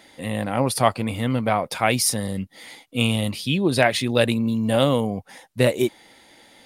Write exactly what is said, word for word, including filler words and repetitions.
and I was talking to him about Tyson, and he was actually letting me know that it